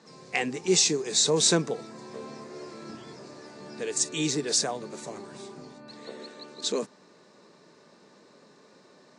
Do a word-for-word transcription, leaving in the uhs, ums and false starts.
And the issue is so simple that it's easy to sell to the farmers. So